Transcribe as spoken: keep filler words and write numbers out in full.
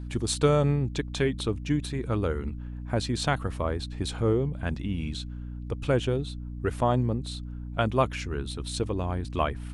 To the stern dictates of duty alone has he sacrificed his home and ease, the pleasures, refinements, and luxuries of civilized life.